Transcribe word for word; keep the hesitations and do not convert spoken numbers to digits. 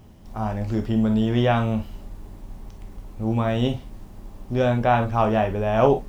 อ่านหนังสือพิมพ์วันนี้หรือยังรู้ไหมเรื่องการข่าวใหญ่ไปแล้ว